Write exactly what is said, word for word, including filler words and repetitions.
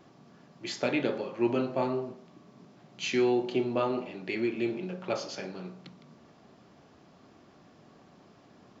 We studied about Ruben Pang Cheo Kim Ban and David Lim in The class assignment